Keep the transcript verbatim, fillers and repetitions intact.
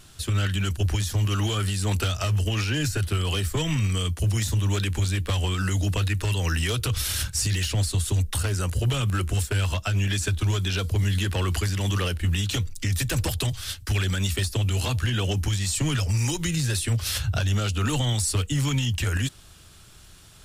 d'une proposition de loi visant à abroger cette réforme, proposition de loi déposée par le groupe indépendant L I O T. Si les chances sont très improbables pour faire annuler cette loi déjà promulguée par le président de la République, il était important pour les manifestants de rappeler leur opposition et leur mobilisation à l'image de Laurence Yvonique.